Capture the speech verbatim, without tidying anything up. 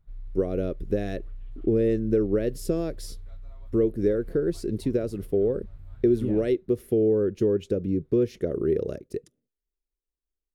brought up that when the Red Sox broke their curse in two thousand four, it was yeah. right before George W. Bush got reelected.